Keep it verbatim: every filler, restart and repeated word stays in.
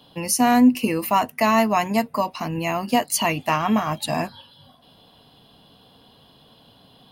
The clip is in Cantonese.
坪山橋發街搵一個朋友一齊打麻雀